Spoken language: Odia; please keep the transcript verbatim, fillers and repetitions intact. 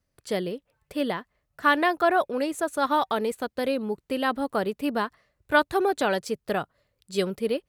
ଚଲେ' ଥିଲା ଖାନ୍ନାଙ୍କର ଉଣେଇଶଶହ ଅନେଶତରେ ମୁକ୍ତିଲାଭ କରିଥିବା ପ୍ରଥମ ଚଳଚ୍ଚିତ୍ର, ଯେଉଁଥିରେ